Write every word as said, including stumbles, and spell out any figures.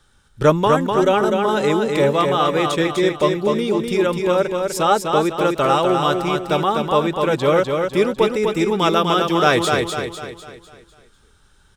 બ્રહ્માંડ પુરાણમાં એવું કહેવામાં આવે છે કે પંગુની ઉથિરમ પર સાત પવિત્ર તળાવોમાંથી તમામ પવિત્ર જળ તિરુપતિ તિરુમાલામાં જોડાય છે.